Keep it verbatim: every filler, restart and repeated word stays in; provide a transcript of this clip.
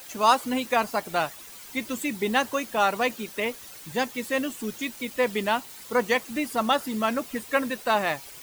ਵਿਸ਼ਵਾਸ ਨਹੀਂ ਕਰ ਸਕਦਾ ਕਿ ਤੁਸੀਂ ਬਿਨਾਂ ਕੋਈ ਕਾਰਵਾਈ ਕੀਤੇ ਜਾਂ ਕਿਸੇ ਨੂੰ ਸੂਚਿਤ ਕੀਤੇ ਬਿਨਾਂ ਪ੍ਰੋਜੈਕਟ ਦੀ ਸਮਾਂ ਸੀਮਾ ਨੂੰ ਖਿਸਕਣ ਦਿੱਤਾ ਹੈ।